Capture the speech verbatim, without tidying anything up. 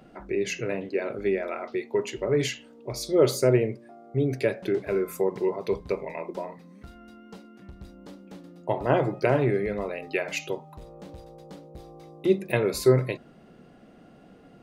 és lengyel vé el á bé kocsival is, a Swerve szerint mindkettő előfordulhatott a vonatban. A MÁV után jöjjön a lengyel stokk. Itt először egy